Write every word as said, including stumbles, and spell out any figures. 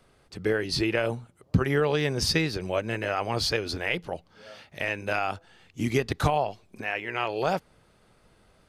to Barry Zito pretty early in the season, wasn't it? I want to say it was in April. Yeah. And uh, you get the call. Now, you're not a left.